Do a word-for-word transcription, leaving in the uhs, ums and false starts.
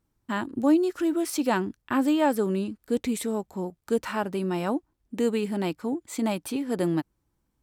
बयनिख्रुइबो सिगां आजै आजौनि गोथै सह'खौ गोथार दैमायाव दोबै होनायखौ सिनायथि होदोंमोन।